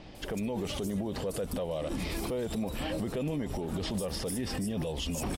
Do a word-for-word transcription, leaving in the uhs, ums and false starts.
много, что не будет хватать товара. Поэтому в экономику государство лезть не должно.